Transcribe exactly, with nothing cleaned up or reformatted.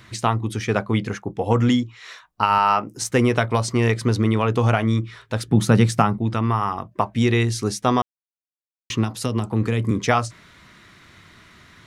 stánku, což je takový trošku pohodlí. A stejně tak vlastně, jak jsme zmiňovali to hraní, tak spousta těch stánků tam má papíry s listama, napsat na konkrétní čas.